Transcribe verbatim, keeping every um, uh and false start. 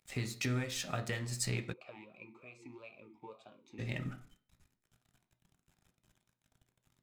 his Jewish identity became increasingly important to him.